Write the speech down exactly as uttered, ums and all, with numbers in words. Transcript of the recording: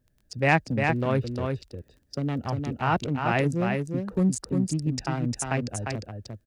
Werken beleuchtet, beleuchtet, sondern auch sondern die Art und Weise, Weise wie Kunst im digitalen Zeitalter